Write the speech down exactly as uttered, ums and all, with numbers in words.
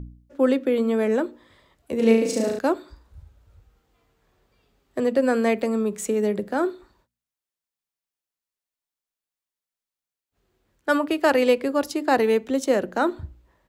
പുളി പിഴിഞ്ഞ വെള്ളം ഇതിലേക്ക് ചേർക്കാം. എന്നിട്ട് നന്നായിട്ടങ്ങ് മിക്സ് ചെയ്തെടുക്കാം. നമുക്ക് ഈ കറിയിലേക്ക് കുറച്ച് കറിവേപ്പില ചേർക്കാം.